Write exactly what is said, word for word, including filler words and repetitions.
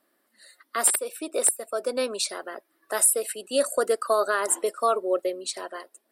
از سفید استفاده نمی‌شود و سفیدی خود کاغذ به کار برده می‌شود.